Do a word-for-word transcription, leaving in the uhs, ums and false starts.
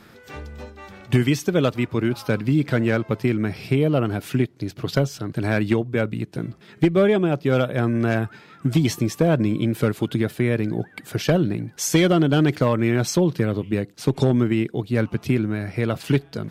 Du visste väl att vi på Rudstedt, vi kan hjälpa till med hela den här flyttningsprocessen, den här jobbiga biten. Vi börjar med att göra en eh, visningsstädning inför fotografering och försäljning. Sedan när den är klar, när jag har sålt ert objekt, så kommer vi och hjälper till med hela flytten.